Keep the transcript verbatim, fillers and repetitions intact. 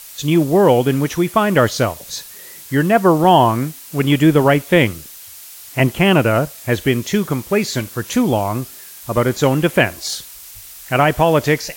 It's a new world in which we find ourselves. You're never wrong when you do the right thing. And Canada has been too complacent for too long about its own defense. At iPolitics,